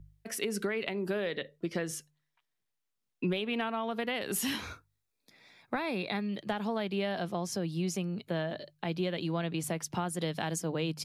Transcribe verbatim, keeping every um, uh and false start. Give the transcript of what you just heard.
is great and good, because maybe not all of it is. Right. And that whole idea of also using the idea that you want to be sex positive as a way